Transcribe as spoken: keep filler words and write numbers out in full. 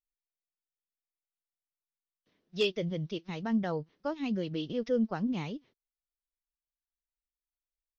Về tình hình thiệt hại ban đầu, có hai người bị yêu thương Quảng Ngãi.